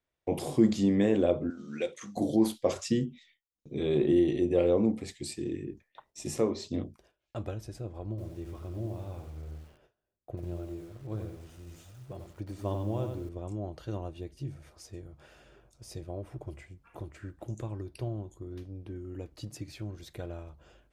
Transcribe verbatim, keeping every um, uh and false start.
entre guillemets, la, la plus grosse partie euh, est, est derrière nous, parce que c'est c'est ça aussi, hein. Ah bah là, c'est ça, vraiment, on est vraiment à euh, combien, allez, euh, ouais, v- bah, plus de vingt mois de vraiment entrer dans la vie active. Enfin, c'est euh, c'est vraiment fou quand tu, quand tu compares le temps que de la petite section jusqu'à la,